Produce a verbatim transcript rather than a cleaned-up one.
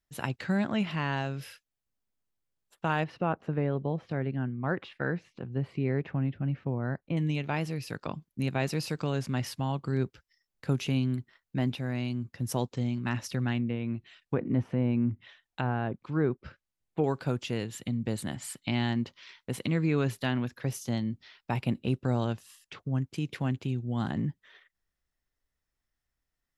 I currently have five spots available starting on March first of this year, twenty twenty-four, in the Advisor Circle. The Advisor Circle is my small group coaching, mentoring, consulting, masterminding, witnessing uh, group for coaches in business. And this interview was done with Kristen back in April of twenty twenty-one.